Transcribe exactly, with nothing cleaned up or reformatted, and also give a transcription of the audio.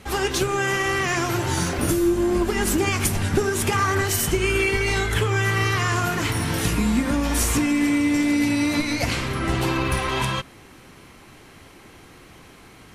Who is next? Who's gonna steal your crown? You'll see.